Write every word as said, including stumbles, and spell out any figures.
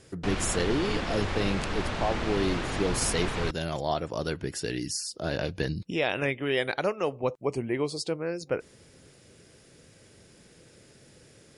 a big city, I think it probably feels safer than a lot of other big cities I, I've been. Yeah, and I agree. And I don't know what, what their legal system is, but